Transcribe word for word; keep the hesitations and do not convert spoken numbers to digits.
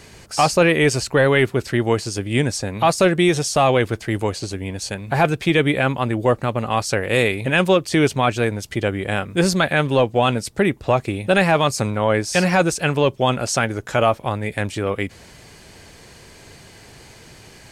Oscillator A is a square wave with three voices of unison. Oscillator B is a saw wave with three voices of unison. I have the P W M on the warp knob on oscillator A, and envelope two is modulating this P W M. This is my envelope one, it's pretty plucky. Then I have on some noise, and I have this envelope one assigned to the cutoff on the M G L O eight.